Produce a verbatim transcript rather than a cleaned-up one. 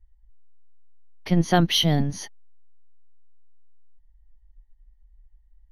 Consumptions.